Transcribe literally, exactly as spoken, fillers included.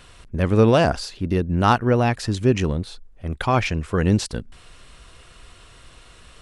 Nevertheless, he did not relax his vigilance and caution for an instant.